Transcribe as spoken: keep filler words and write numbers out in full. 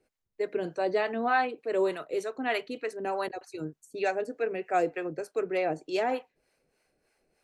De pronto allá no hay, pero bueno, eso con arequipe es una buena opción. Si vas al supermercado y preguntas por brevas y hay,